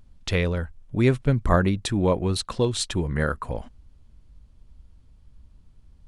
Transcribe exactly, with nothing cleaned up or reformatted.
Taylor, we have been party to what was close to a miracle.